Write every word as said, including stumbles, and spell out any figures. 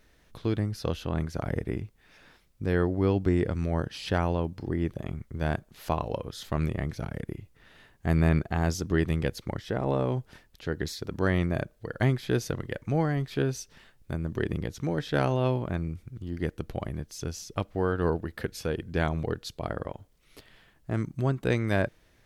including social anxiety, there will be a more shallow breathing that follows from the anxiety. And then as the breathing gets more shallow, it triggers to the brain that we're anxious and we get more anxious. Then the breathing gets more shallow and you get the point. It's this upward, or we could say downward spiral. And one thing that